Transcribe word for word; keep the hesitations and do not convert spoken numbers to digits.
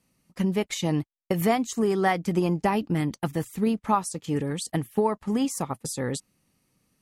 Conviction eventually led to the indictment of the three prosecutors and four police officers